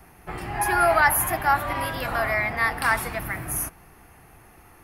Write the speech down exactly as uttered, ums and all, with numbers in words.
Two robots took off the media motor, and that caused a difference.